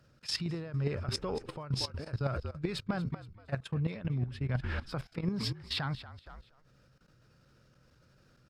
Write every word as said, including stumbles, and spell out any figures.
sige det der med at stå for en... Altså, hvis man er turnerende musiker, så findes chancen.